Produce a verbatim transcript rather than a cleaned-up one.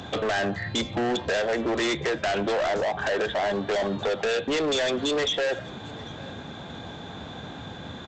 منفی بود در دوره‌ای که دندو الان خیرش انجام داده. یه میانگینشه